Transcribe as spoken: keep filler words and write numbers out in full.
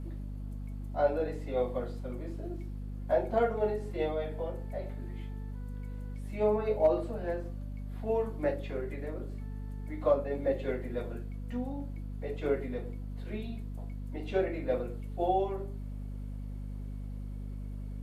Another is C O I for services, and third one is C O I for acquisition. C O I also has four maturity levels. We call them maturity level two, maturity level three, maturity level four,